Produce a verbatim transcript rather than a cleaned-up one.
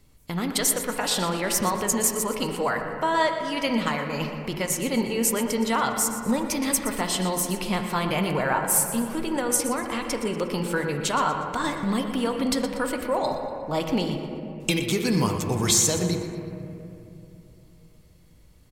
And I'm just the professional your small business was looking for. But you didn't hire me because you didn't use LinkedIn Jobs. LinkedIn has professionals you can't find anywhere else, including those who aren't actively looking for a new job, but might be open to the perfect role, like me. In a given month, over seventy...